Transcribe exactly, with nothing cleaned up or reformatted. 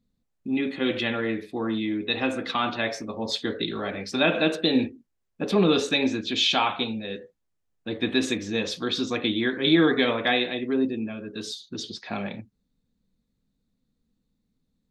new code generated for you that has the context of the whole script that you're writing. So that that's been that's one of those things that's just shocking that like that this exists versus like a year a year ago. Like I, I really didn't know that this this was coming.